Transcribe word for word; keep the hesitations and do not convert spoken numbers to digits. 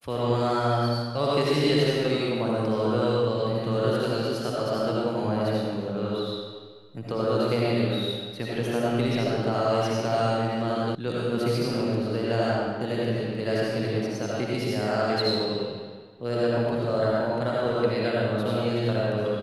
formas, o que sí, ya sé que como en todos los, en todos los casos está pasando como eso, en todos los, en todos los géneros, siempre están utilizando cada vez y cada vez más lo- los instrumentos de la, de la, inte- de las inteligencias artificiales o, o de la computadora como para poder generar nuevos sonidos para poder